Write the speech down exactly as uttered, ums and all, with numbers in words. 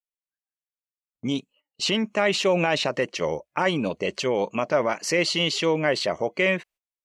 に、身体障害者手帳、愛の手帳または精神障害者保健